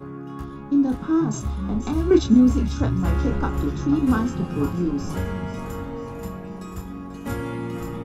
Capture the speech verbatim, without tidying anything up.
In the past, an average music track might take up to three months to produce.